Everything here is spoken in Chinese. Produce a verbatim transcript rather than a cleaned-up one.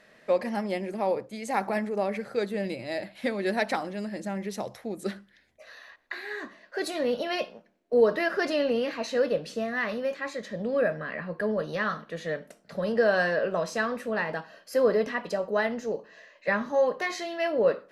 我看他们颜值的话，我第一下关注到是贺峻霖，哎，因为我觉得他长得真的很像一只小兔子。啊，贺峻霖，因为我对贺峻霖还是有一点偏爱，因为他是成都人嘛，然后跟我一样，就是同一个老乡出来的，所以我对他比较关注。然后，但是因为我